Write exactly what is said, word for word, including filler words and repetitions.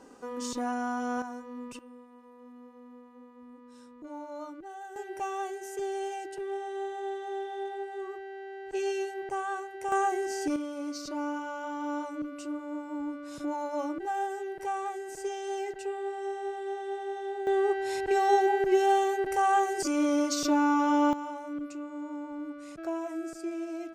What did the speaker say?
上主，我们感谢主，应当感谢上主，我们感谢主，永远感谢上主，感谢